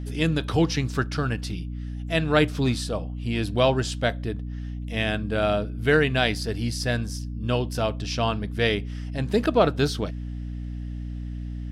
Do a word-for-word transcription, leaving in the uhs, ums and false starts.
in the coaching fraternity, and rightfully so. He is well respected, and uh, very nice that he sends notes out to Sean McVay. And think about it this way.